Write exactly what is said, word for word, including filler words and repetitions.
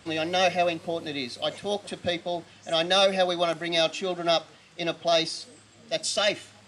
I know how important it is. I talk to people and I know how we want to bring our children up in a place that's safe.